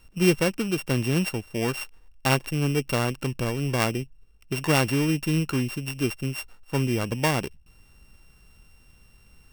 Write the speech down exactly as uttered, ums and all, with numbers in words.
The effect of this tangential force, acting on the tide-compelling body, is gradually to increase its distance from the other body.